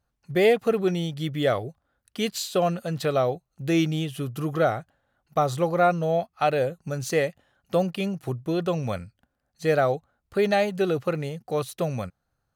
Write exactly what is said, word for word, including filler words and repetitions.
बे फोरबोनि गिबियाव किड्स ज'न ओनसोलाव दैनि जुद्रुग्रा बाज्ल'ग्रा न' आरो मोनसे डंकिंग भुतबो दंमोन, जेराव फैनाय दोलोफोरनि क'च दंमोन।